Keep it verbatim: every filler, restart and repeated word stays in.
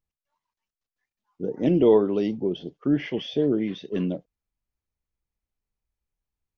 The Indoor League was a crucial series in the